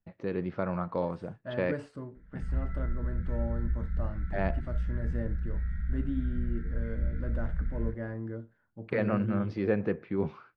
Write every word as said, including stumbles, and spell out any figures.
di fare una cosa. Eh, cioè, questo, questo è un altro argomento importante. Eh. Ti faccio un esempio. Vedi eh, la Dark Polo Gang, che oppure non, non vedi si sente più.